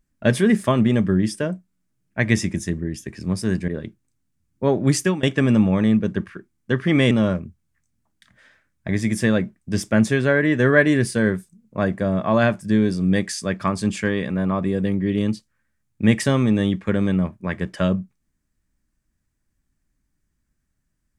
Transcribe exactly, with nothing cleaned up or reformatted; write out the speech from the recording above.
It's really fun being a barista. I guess you could say barista because most of the drink like, well, we still make them in the morning, but they're pre- they're pre-made in the, I guess you could say like dispensers already. They're ready to serve. Like uh, all I have to do is mix like concentrate and then all the other ingredients, mix them, and then you put them in a like a tub.